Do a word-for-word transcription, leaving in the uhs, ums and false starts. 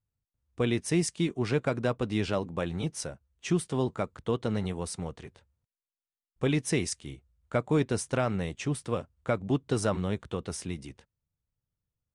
Полицейский уже когда подъезжал к больнице, чувствовал, как кто-то на него смотрит. Полицейский, какое-то странное чувство, как будто за мной кто-то следит.